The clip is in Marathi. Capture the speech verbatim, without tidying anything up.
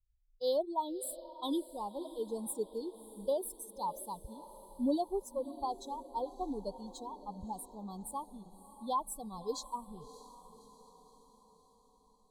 एअरलाइन्स आणि ट्रॅव्हल एजन्सीतील डेस्क स्टाफसाठी मूलभूत स्वरूपाच्या अल्प मुदतीच्या अभ्यासक्रमांचाही यात समावेश आहे.